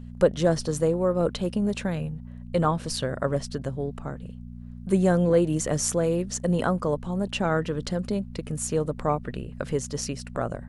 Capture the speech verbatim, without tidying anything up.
But just as they were about taking the train, an officer arrested the whole party. The young ladies as slaves and the uncle upon the charge of attempting to conceal the property of his deceased brother.